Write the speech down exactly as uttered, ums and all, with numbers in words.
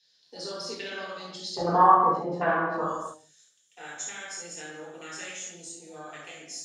in the market in terms of